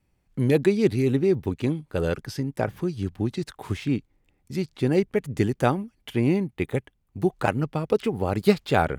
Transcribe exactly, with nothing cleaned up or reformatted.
مےٚ گٔیہ railway booking clerk سٕنٛد طرفہٕ یہ بوٗزتھ خوشی ز چنئی پیٹھٕ دلہ تام ٹرٛین ٹکٹ بک کرنہٕ باپت چھ واریاہ چارٕ۔